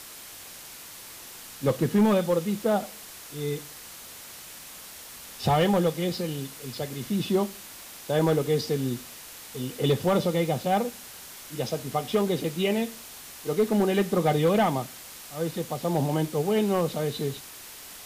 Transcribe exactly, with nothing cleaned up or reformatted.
Los que fuimos deportistas eh, sabemos lo que es el, el sacrificio, sabemos lo que es el, el, el esfuerzo que hay que hacer y la satisfacción que se tiene, pero que es como un electrocardiograma. A veces pasamos momentos buenos, a veces